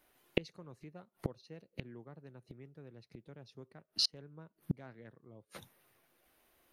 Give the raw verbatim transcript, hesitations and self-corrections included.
Es conocida por ser el lugar de nacimiento de la escritora sueca Selma Lagerlöf.